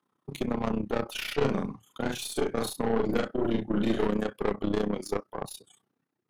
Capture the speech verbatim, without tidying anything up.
на мандат Шеннон в качестве основы для урегулирования проблемы запасов.